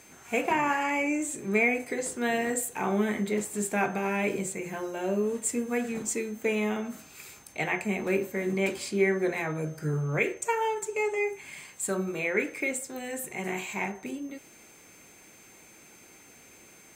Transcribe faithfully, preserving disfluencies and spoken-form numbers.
Hey guys, Merry Christmas. I want just to stop by and say hello to my YouTube fam. And I can't wait for next year. We're going to have a great time together. So Merry Christmas and a Happy New Year.